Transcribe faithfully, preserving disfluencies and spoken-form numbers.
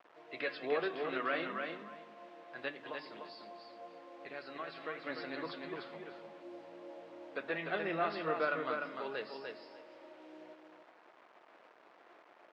It gets watered from the rain, and then it blossoms. It has a nice fragrance and it looks beautiful. But then it only lasts for about a month or less.